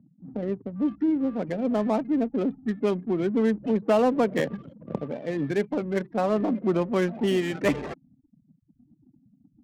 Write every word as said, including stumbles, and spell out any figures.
Eh, poverino, perché è una macchina per lo spito pure, devi impulsarla perché vabbè, il dreppo al mercato non può poi